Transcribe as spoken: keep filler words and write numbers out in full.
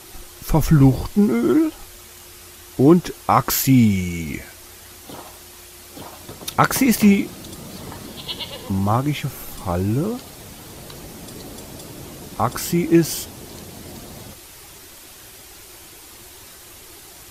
Verfluchtenöl und Axi. Axi ist die magische Falle. Axi ist